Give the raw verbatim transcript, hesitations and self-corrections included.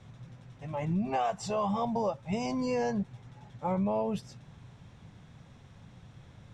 In my not-so-humble opinion, our most